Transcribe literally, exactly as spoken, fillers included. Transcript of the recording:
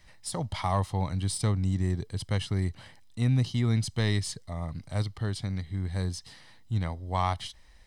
so powerful and just so needed, especially in the healing space. Um, as a person who has, you know, watched